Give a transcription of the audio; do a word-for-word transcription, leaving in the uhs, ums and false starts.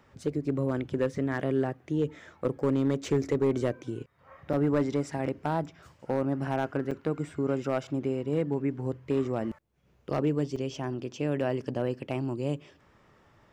से, क्योंकि भवानी की इधर से नारियल लाती है और कोने में छिलते बैठ जाती है। तो अभी बज रहे साढ़े पाँच और मैं बाहर आकर देखता हूँ कि सूरज रोशनी दे रहे हैं, वो भी बहुत तेज वाली। तो अभी बज रहे शाम के छः और दिवाली का दवाई का टाइम हो गया है।